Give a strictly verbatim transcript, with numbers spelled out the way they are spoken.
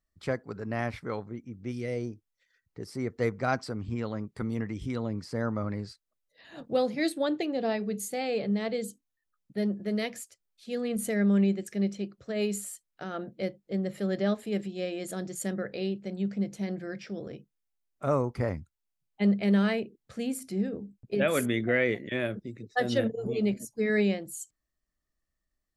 check with the Nashville V A to see if they've got some healing, community healing ceremonies. Well, here's one thing that I would say, and that is the, the next healing ceremony that's going to take place um, at, in the Philadelphia V A is on December eighth, and you can attend virtually. Oh, okay. And and I, please do. It's that would be great. Yeah. If you could such a moving experience.